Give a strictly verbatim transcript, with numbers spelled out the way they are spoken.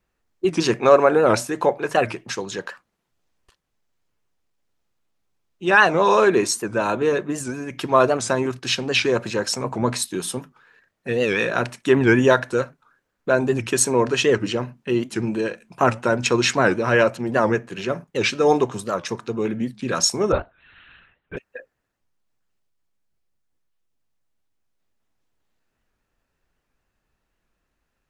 Gidecek. Normal üniversiteyi komple terk etmiş olacak. Yani o öyle istedi abi. Biz de dedik ki madem sen yurt dışında şey yapacaksın, okumak istiyorsun. E, artık gemileri yaktı. Ben dedi kesin orada şey yapacağım. Eğitimde part-time çalışmaydı. Hayatımı idame ettireceğim. Yaşı da on dokuz, daha çok da böyle büyük değil aslında da.